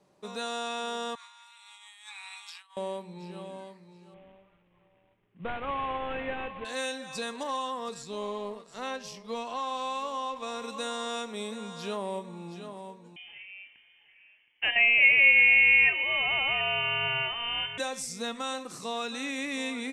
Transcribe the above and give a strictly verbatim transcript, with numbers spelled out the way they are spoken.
برایت التماس و عشق آوردم اینجا دست من خالی